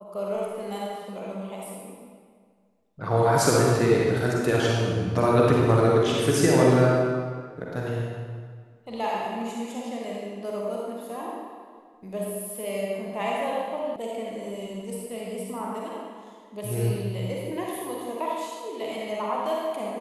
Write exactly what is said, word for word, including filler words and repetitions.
فقررت ان انا ادخل علوم حاسب. هو على حسب انت دخلتي عشان درجاتك ما جابتش الفيزياء ولا حاجة تانية؟ لا لا، مش مش عشان الدرجات نفسها، بس آه، كنت عايزة ادخل. ده كان آه، جسم جسم عندنا، بس مم. الاسم نفسه ما اتفتحش لان العدد كان